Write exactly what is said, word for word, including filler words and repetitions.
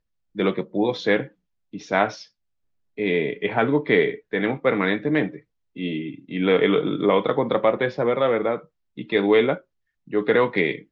de lo que pudo ser, quizás eh, es algo que tenemos permanentemente. Y, y la, el- la otra contraparte es saber la verdad y que duela. Yo creo que